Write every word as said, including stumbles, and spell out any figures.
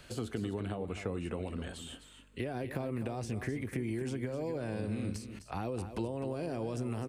This is going to be one hell of a show you don't want to miss. Yeah, I caught him in Dawson Creek a few years ago, and I was blown away. I wasn't